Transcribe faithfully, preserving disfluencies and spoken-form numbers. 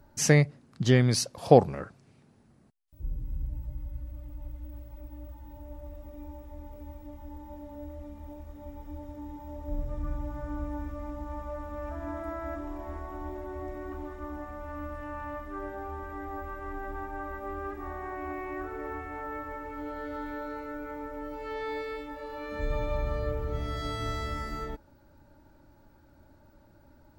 C. James Horner.